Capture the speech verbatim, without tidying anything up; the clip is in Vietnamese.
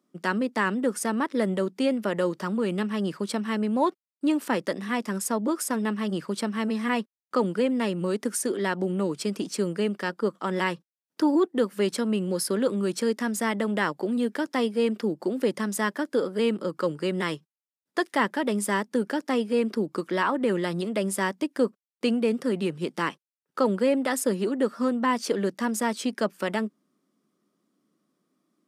tám mươi tám được ra mắt lần đầu tiên vào đầu tháng mười năm hai nghìn không trăm hai mươi mốt, nhưng phải tận hai tháng sau bước sang năm hai nghìn không trăm hai mươi hai, cổng game này mới thực sự là bùng nổ trên thị trường game cá cược online. Thu hút được về cho mình một số lượng người chơi tham gia đông đảo cũng như các tay game thủ cũng về tham gia các tựa game ở cổng game này. Tất cả các đánh giá từ các tay game thủ cực lão đều là những đánh giá tích cực, tính đến thời điểm hiện tại. Cổng game đã sở hữu được hơn ba triệu lượt tham gia truy cập và đăng